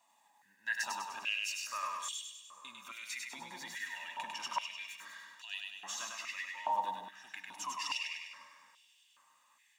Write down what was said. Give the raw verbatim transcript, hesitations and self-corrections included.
Neto represents those inverted wingers, if you like, and just kind of playing more centrally rather than hugging the touchline.